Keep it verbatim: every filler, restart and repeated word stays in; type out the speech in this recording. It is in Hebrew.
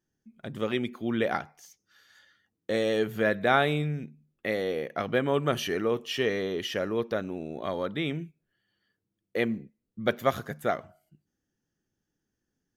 הדברים יקרו לאט. ועדיין, הרבה מאוד מהשאלות ששאלו אותנו האוהדים, הם בטווח הקצר.